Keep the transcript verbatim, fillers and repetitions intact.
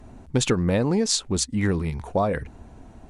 Mister Manlius was eagerly inquired.